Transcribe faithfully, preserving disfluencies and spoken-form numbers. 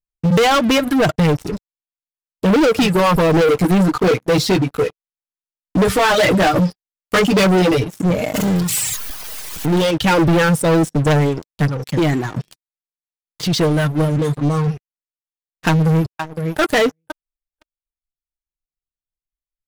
They'll be able to do it. Thank you. And we're going to keep going for a minute because these are quick. They should be quick. Before I let go, Frankie Beverly and Ace. Yes. We ain't counting Beyonce's because that ain't, that don't count. Yeah, no. She should have left well enough alone. I agree. I agree. Okay.